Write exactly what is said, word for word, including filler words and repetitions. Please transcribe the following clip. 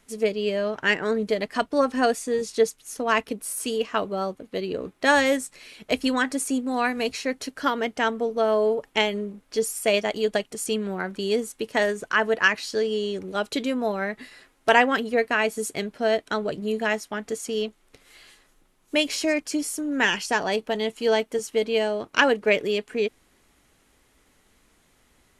video. I only did a couple of houses just so I could see how well the video does. If you want to see more, make sure to comment down below and just say that you'd like to see more of these, because I would actually love to do more, but I want your guys' input on what you guys want to see. Make sure to smash that like button if you like this video. I would greatly appreciate